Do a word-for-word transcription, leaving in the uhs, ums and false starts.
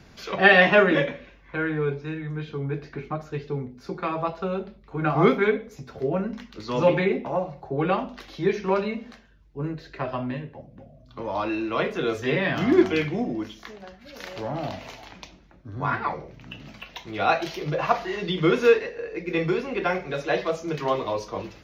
Äh, Harry. Harry und die Mischung mit Geschmacksrichtung Zuckerwatte, grüner Apfel, Zitronen, Sorbet, oh. Cola, Kirschlolli und Karamellbonbon. Oh Leute, das ist übel gut. Wow. Wow. Ja, ich habe die böse, den bösen Gedanken, dass gleich was mit Ron rauskommt.